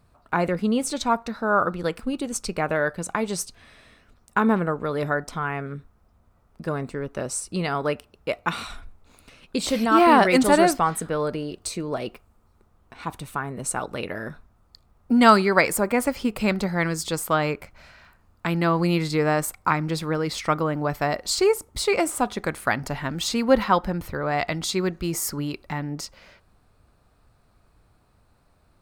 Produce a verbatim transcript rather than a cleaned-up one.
either he needs to talk to her or be like, can we do this together? Because I just, I'm having a really hard time going through with this. You know, like, it, uh, it should not yeah, be Rachel's of, responsibility to, like, have to find this out later. No, you're right. So I guess if he came to her and was just like, I know we need to do this, I'm just really struggling with it. She's she is such a good friend to him. She would help him through it, and she would be sweet and